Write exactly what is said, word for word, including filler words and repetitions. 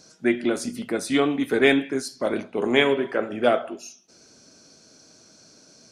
de clasificación diferentes para el torneo de candidatos.